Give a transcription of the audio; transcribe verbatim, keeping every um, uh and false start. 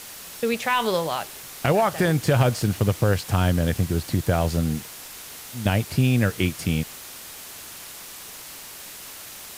So we traveled a lot. I walked then. into Hudson for the first time, and I think it was two thousand nineteen or eighteen.